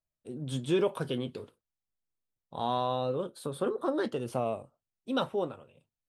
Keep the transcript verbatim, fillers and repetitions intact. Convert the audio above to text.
え、じゅうろくかけるに ってこと？ああー、どそ、それも考えててさ、今よんなのね。